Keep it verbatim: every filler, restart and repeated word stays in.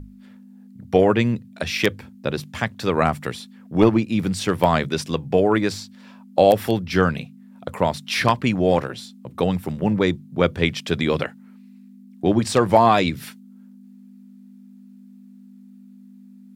boarding a ship that is packed to the rafters. Will we even survive this laborious, awful journey across choppy waters of going from one way web page to the other? Will we survive?